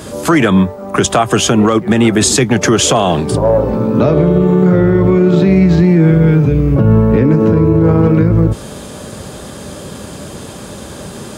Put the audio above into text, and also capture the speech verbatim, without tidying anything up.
Freedom, Kristofferson wrote many of his signature songs. Loving her was easier than anything I'll ever